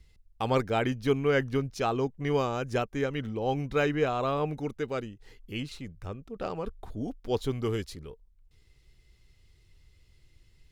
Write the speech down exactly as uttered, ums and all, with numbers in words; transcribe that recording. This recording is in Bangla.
আমার গাড়ির জন্য একজন চালক নেওয়া যাতে আমি লং ড্রাইভে আরাম করতে পারি, এই সিদ্ধান্তটা আমার খুব পছন্দ হয়েছিল।